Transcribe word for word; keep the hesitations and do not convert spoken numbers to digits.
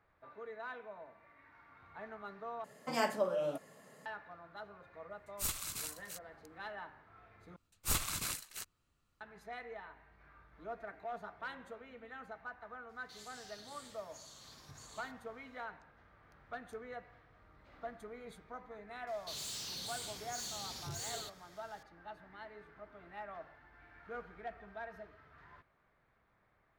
Arturo Hidalgo, ahí nos mandó. Con ondazos los corrió a todos, los a la chingada. La miseria. Y otra cosa, Pancho Villa y Emiliano Zapata fueron los más chingones del mundo. Pancho Villa, Pancho Villa, Pancho Villa y su propio dinero. Tumbó al gobierno a Madero, lo mandó a la chingada su madre y su propio dinero. Creo que quería tumbar ese